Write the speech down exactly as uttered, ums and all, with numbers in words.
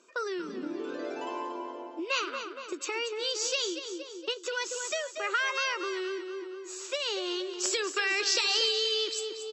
Blue. Now, to turn these shapes into a super hot air balloon, sing Super Shapes!